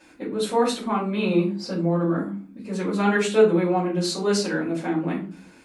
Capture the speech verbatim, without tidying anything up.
"It was forced upon me," said Mortimer, "because it was understood that we wanted a solicitor in the family."